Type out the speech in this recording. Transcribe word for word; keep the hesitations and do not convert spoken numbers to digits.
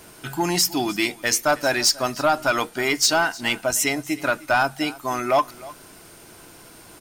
In alcuni studi è stata riscontrata alopecia nei pazienti trattati con l'oxaliplatina.